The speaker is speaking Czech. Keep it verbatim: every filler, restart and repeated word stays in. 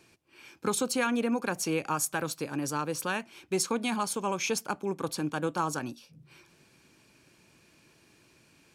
Pro sociální demokracii a Starosty a nezávislé by shodně hlasovalo šest celá pět procenta dotázaných.